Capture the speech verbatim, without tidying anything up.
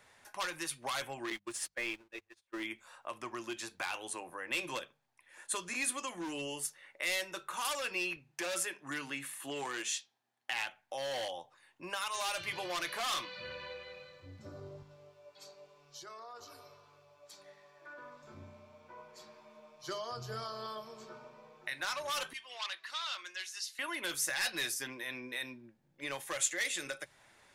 part of this rivalry with Spain and the history of the religious battles over in England. So these were the rules, and the colony doesn't really flourish at all. Not a lot of people want to come. Georgia, Georgia. And not a lot of people want to come, and there's this feeling of sadness and, and, and you know, frustration that the